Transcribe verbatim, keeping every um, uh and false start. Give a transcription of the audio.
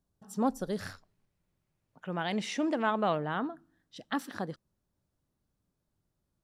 עצמו צריך, כלומר אין שום דבר בעולם שאף אחד יכול